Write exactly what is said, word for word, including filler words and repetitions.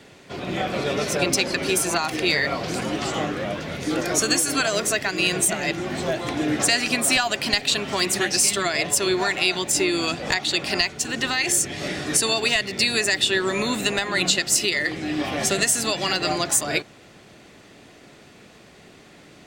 So you can take the pieces off here. So this is what it looks like on the inside. So as you can see, all the connection points were destroyed, so we weren't able to actually connect to the device. So what we had to do is actually remove the memory chips here. So this is what one of them looks like.